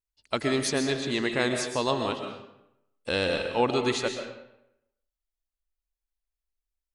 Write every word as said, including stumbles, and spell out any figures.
Akademisyenler için yemekhanesi falan var. Ee, orada da işte